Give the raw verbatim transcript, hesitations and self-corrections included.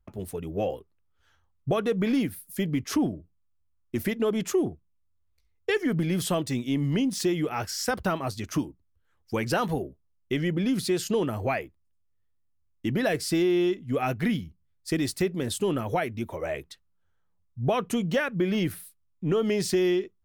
happen for the world. But the belief fit be true, if it not be true. If you believe something, it means say you accept them as the truth. For example, if you believe say snow na white, it be like say you agree say the statement snow na white dey correct. But to get belief no mean say